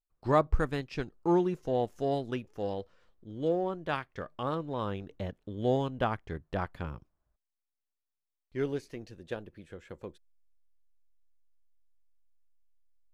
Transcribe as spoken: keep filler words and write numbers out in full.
grub prevention, early fall, fall, late fall. Lawn Doctor, online at lawn doctor dot com. You're listening to the John DePetro Show, folks.